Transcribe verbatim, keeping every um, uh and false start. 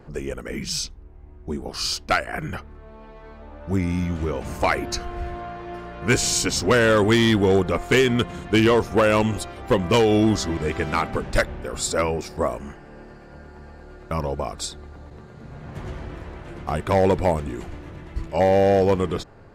the enemies. We will stand. We will fight. This is where we will defend the Earth realms from those who they cannot protect themselves from. Autobots, I call upon you, all under the